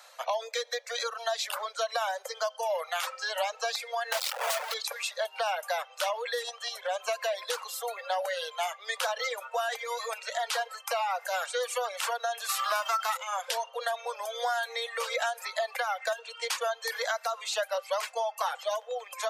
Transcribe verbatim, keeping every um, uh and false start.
a wu nge titwi i ri na xivundza laha ndzi nga kona. Ndzi rhandza xin'wana na xin'wana lexi u xi endlaka. Ndhawu leyi ndzi yi rhandzaka hi le kusuhi na wena. Minkarhi hinkwayo u ndzi endla ndzi tsaka. Sweswo hi swona ndzi swi lavaka. A ku na munhu un'wana loyi a ndzi endlaka ndzi titwa ndzi ri aka vuxaka bya nkoka bya vuntshwa